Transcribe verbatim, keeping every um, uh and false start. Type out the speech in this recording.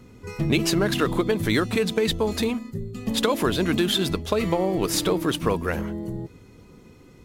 Need some extra equipment for your kids' baseball team? Stouffer's introduces the Play Ball with Stouffer's program.